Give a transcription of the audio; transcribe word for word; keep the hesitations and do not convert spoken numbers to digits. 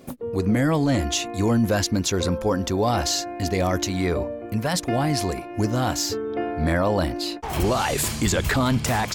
With Merrill Lynch, your investments are as important to us as they are to you. Invest wisely with us. Merrill Lynch. Life is a contact